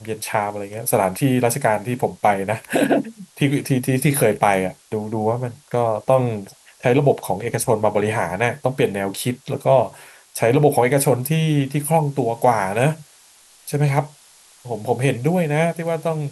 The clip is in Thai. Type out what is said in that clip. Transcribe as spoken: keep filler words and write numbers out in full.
เย็นชามอะไรเงี้ยสถานที่ราชการที่ผมไปนะที่ที่ที่ที่เคยไปอ่ะดูดูว่ามันก็ต้องใช้ระบบของเอกชนมาบริหารนะต้องเปลี่ยนแนวคิดแล้วก็ใช้ระบบของเอกชนที่ที่คล่องตัวกว่านะใช่ไหมครับผมผมเห็นด้วยนะที่ว่าต้อง